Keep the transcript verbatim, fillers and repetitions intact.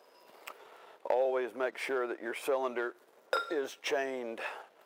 Always make sure that your cylinder is chained